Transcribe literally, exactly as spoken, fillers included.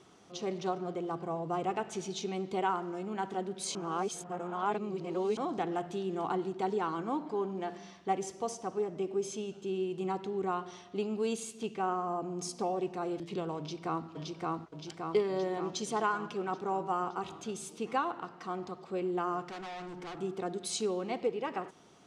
C'è il giorno della prova, i ragazzi si cimenteranno in una traduzione dal latino all'italiano con la risposta poi a dei quesiti di natura linguistica, storica e filologica. Eh, ci sarà anche una prova artistica accanto a quella canonica di traduzione per i ragazzi.